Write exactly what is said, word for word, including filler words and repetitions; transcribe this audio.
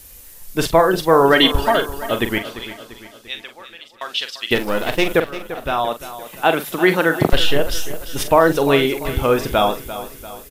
The Spartans were already part of the Greek fleet, and there weren't many Spartan ships to begin with. I think there were about, out of three hundred plus ships, the Spartans only composed about